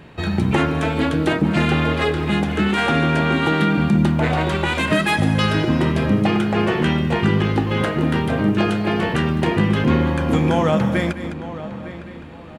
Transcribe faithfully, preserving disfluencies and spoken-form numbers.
The more I think,